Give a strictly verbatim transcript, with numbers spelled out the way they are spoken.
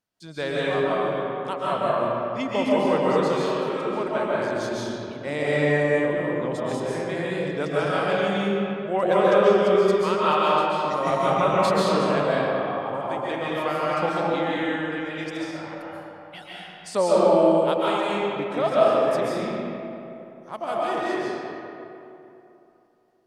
They, they, not probably, the most important position is the quarterback position. And no specific, he does not have any more eligible to my knowledge. I'm not sure about that. I don't think they're going to find a total year. So, I think because of the team, how about this?